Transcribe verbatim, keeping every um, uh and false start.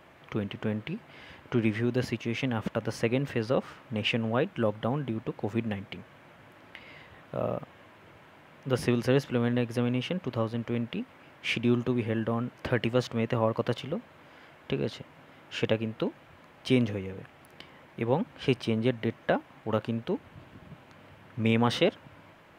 twenty twenty to review the situation after the second phase of nationwide lockdown due to COVID nineteen. Uh, the Civil Service Preliminary Examination twenty twenty scheduled to be held on thirty-first May তে হওয়ার কথা ছিল, ঠিক আছে, সেটা কিন্তু change হয়ে যাবে এবং সেই চেঞ্জের ডেটটা ওরা কিন্তু মে মাসের